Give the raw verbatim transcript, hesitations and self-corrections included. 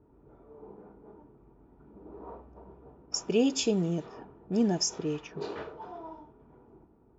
Встречи нет ни навстречу.